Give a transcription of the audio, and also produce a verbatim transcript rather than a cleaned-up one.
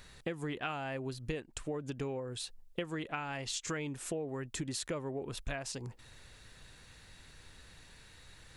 Every eye was bent toward the doors. Every eye strained forward to discover what was passing.